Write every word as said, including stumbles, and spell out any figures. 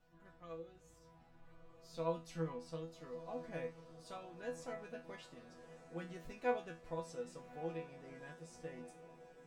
proposed. So true, so true. Okay, so let's start with the questions. When you think about the process of voting in the United States,